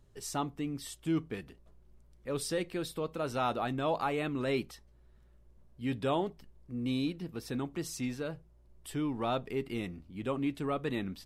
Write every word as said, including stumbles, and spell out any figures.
something stupid. Eu sei que eu estou atrasado. I know I am late. You don't need, você não precisa to rub it in. You don't need to rub it in.